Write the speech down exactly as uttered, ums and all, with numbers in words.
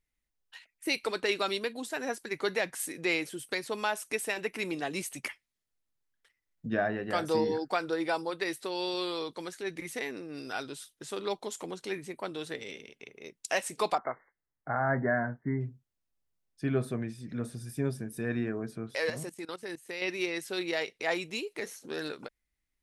Sí, como te digo, a mí me gustan esas películas de, acc- de suspenso más que sean de criminalística. Ya, ya, ya, sí. Cuando, cuando digamos de esto, ¿cómo es que les dicen a los, esos locos? ¿Cómo es que les dicen cuando se, eh, ah, psicópatas? Ah, ya, sí. Sí, los homici- los asesinos en serie o esos, Eh, ¿no? Asesinos en serie, eso, y I- ID, que es